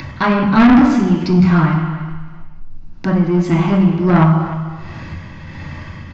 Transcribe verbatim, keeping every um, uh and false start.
I am undeceived in time, but it is a heavy blow.